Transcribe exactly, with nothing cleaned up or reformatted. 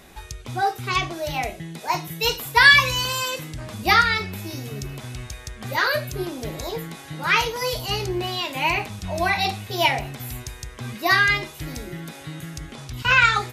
Vocabulary. Let's get started. Jaunty. Jaunty means lively in manner or appearance. Jaunty.